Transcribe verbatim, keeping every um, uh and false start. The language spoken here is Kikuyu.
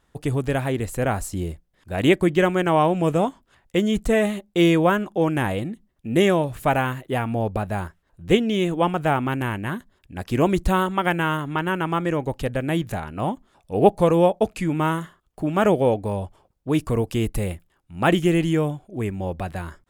ukihũthĩra Haile Selassie. Ngari ĩkũingĩra mwena wa ũmotho inyite A one oh nine nĩyo bara ya Mombatha thĩinĩ wa mathaa manana na kilomita magana manana ma mĩrongo kenda na ithano ũgũkorwo ũkiuma kuma rũgongo wĩikũrũkĩte. Marigĩrĩrio wĩ Mombatha.